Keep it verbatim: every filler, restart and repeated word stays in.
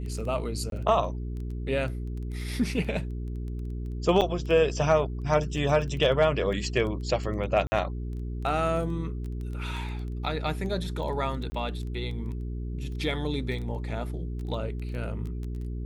So that was. Uh, oh. Yeah. Yeah. So what was the? So how how did you how did you get around it? Or are you still suffering with that now? Um, I I think I just got around it by just being, just generally being more careful. Like um,